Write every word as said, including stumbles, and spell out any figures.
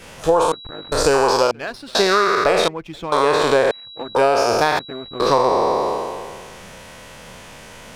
forced presence there was necessary based on what you saw yesterday, or does the fact that there was no trouble